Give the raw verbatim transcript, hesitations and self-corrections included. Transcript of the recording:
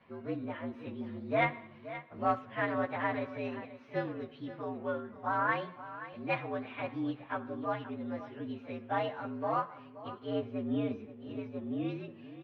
يضل عن سبيل الله. Allah subhanahu wa ta'ala says, so the people will buy Nahw al-Hadith. Abdullah ibn Mas'ud said, by Allah, it is the music. It is the music